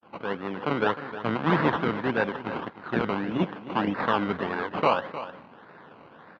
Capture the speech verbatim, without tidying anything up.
For example, the easiest way to do that is to create a unique, unsigned Medallion try.